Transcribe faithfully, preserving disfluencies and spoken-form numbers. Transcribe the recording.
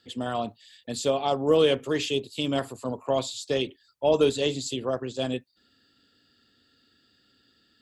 Maryland. And so I really appreciate the team effort from across the state, all those agencies represented.